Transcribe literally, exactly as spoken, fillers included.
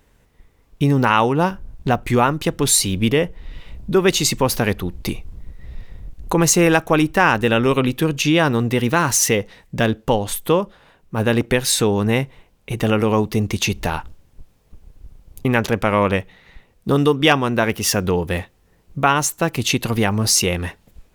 in un'aula, la più ampia possibile, dove ci si può stare tutti. Come se la qualità della loro liturgia non derivasse dal posto, ma dalle persone e dalla loro autenticità. In altre parole, non dobbiamo andare chissà dove, basta che ci troviamo assieme.